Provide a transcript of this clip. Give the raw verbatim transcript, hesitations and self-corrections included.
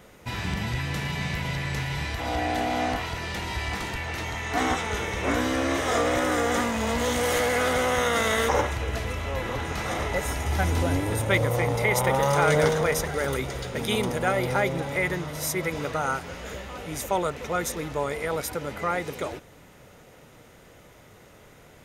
It's been a fantastic Otago Classic Rally. Again today, Hayden Paddon setting the bar. He's followed closely by Alistair McRae. They've got